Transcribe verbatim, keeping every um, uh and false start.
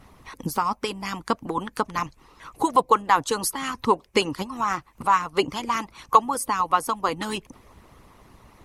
gió Tây Nam cấp bốn, cấp năm. Khu vực quần đảo Trường Sa thuộc tỉnh Khánh Hòa và Vịnh Thái Lan có mưa rào và dông vài nơi.